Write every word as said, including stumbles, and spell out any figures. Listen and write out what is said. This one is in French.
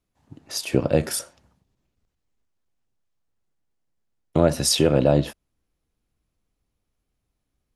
sur X. Ouais, c'est sûr. Et là, il